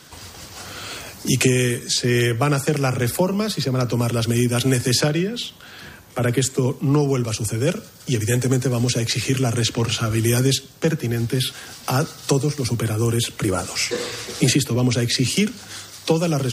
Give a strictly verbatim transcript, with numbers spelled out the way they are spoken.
y que se van a hacer las reformas y se van a tomar las medidas necesarias para que esto no vuelva a suceder, y evidentemente vamos a exigir las responsabilidades pertinentes a todos los operadores privados. Insisto, vamos a exigir todas las responsabilidades